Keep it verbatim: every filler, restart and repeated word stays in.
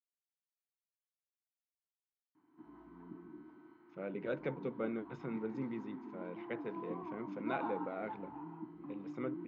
فالإجراءات كانت بتبقى إن مثلا البنزين بيزيد، فالحاجات اللي يعني فاهم، فالنقل بقى أغلى، السماد